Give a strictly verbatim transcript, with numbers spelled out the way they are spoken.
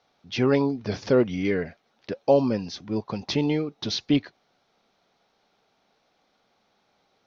During the third year, the omens will continue to speak